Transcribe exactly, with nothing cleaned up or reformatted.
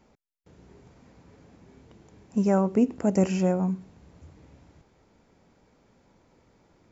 я убит подо ржевом